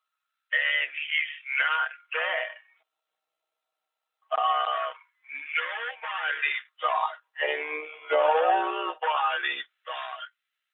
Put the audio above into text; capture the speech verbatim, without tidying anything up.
and he's not there. Um, nobody thought, and nobody thought